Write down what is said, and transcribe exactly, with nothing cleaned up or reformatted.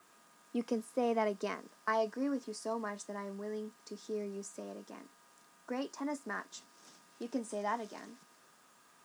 You can say that again. I agree with you so much that I am willing to hear you say it again. Great tennis match. You can say that again.